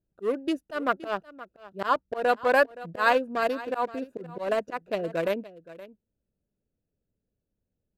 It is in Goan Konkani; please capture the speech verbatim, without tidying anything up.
सूट दिसता म्हाका ह्या परपरत डायव मारीत रावपी फुटबॉलाच्या खेळगड्यांची.